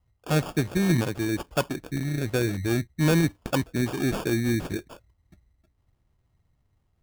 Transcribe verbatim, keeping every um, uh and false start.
As the Zuma is publicly available, many companies also use it.